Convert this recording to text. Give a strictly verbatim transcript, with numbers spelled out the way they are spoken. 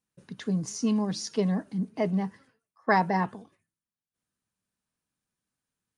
between Seymour Skinner and Edna Krabappel.